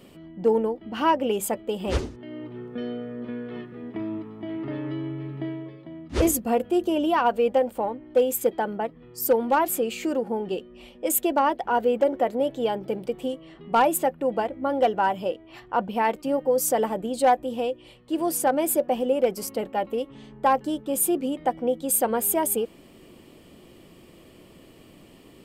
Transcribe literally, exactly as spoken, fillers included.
दोनों भाग ले सकते हैं। इस भर्ती के लिए आवेदन फॉर्म तेईस सितंबर सोमवार से शुरू होंगे। इसके बाद आवेदन करने की अंतिम तिथि बाईस अक्टूबर मंगलवार है। अभ्यर्थियों को सलाह दी जाती है कि वो समय से पहले रजिस्टर कर दें ताकि किसी भी तकनीकी समस्या से